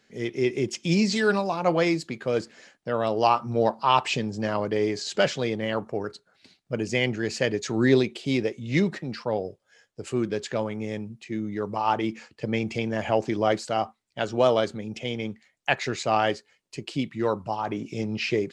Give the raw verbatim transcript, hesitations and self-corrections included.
It, it, it's easier in a lot of ways because there are a lot more options nowadays, especially in airports. But as Andrea said, it's really key that you control the food that's going into your body to maintain that healthy lifestyle, as well as maintaining exercise to keep your body in shape.